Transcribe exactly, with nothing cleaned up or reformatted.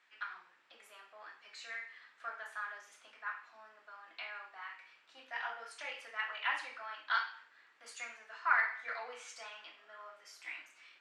um, example and picture for glissandos is think about pulling the bow and arrow back. Keep that elbow straight so that way as you're going up the strings of the harp, you're always staying in the middle of the strings.